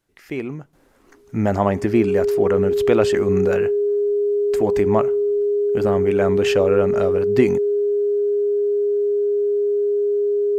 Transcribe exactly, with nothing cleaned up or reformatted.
film. Men han var inte villig att få den utspela sig under två timmar. Utan han ville ändå köra den över ett dygn.